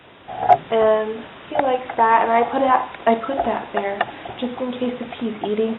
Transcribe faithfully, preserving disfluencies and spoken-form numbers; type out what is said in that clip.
and he likes that, and I put it I put that there just in case if he's eating